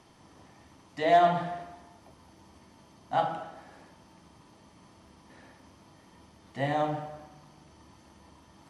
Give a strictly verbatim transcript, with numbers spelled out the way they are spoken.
down, up, down,